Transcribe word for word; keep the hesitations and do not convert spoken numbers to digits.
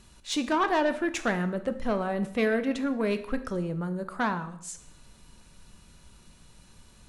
She got out of her tram at the pillar and ferreted her way quickly among the crowds.